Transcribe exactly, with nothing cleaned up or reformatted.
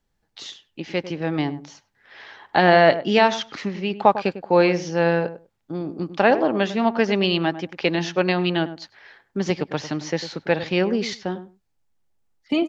efetivamente. Uh, e acho que vi qualquer coisa, um, um trailer, mas vi uma coisa mínima, tipo pequena, chegou nem um minuto. Mas aquilo pareceu-me ser super realista. Sim,